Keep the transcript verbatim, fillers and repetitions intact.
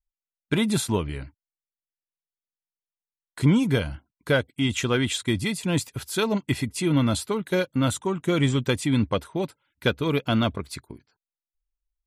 Предисловие. Книга, как и человеческая деятельность, в целом эффективна настолько, насколько результативен подход, который она практикует.